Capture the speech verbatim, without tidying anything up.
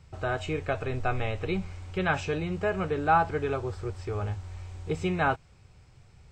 a circa trenta metri, che nasce all'interno dell'atrio della costruzione e si innalza